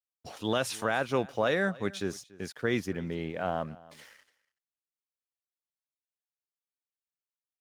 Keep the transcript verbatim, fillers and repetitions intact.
less fragile player, which is is crazy to me. Um,